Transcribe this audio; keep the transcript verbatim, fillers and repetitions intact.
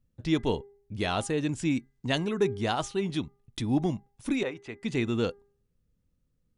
മാറ്റിയപ്പോ gas agency ഞങ്ങളുടെ gas റേഞ്ചും ട്യൂബും free ആയി check ചെയ്തത്.